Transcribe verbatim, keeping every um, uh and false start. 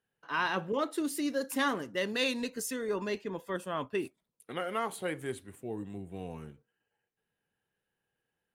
I want to see the talent that made Nick Caserio make him a first round pick. And, I, and I'll say this before we move on.